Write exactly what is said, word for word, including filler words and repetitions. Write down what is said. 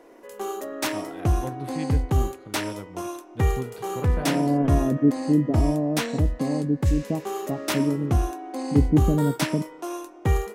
اه برضه في ديدبول، خلي بالك برضه ديدبول اتفرجت عليه. اه ديدبول ده اه اتفرجت اه ديدبول صح صح حلو. ديدبول انا ما اتفرجتش